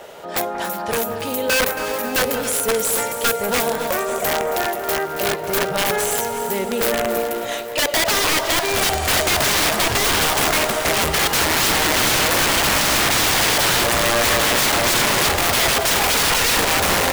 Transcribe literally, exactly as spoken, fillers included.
Tan tranquilo me dices que te vas, que te vas de mí, que te vas de mí, que te vas de mí.